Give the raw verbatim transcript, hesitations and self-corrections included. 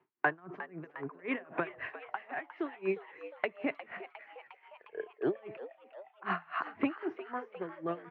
uh, not something that I'm great at, but I actually, I can't, like, uh, I think the summer is a low